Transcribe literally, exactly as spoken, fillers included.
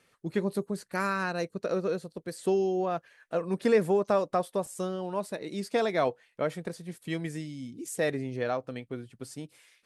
o que aconteceu com esse cara, e com essa outra pessoa, no que levou tal, tal situação. Nossa, isso que é legal. Eu acho interessante de filmes e, e séries em geral também, coisas do tipo assim,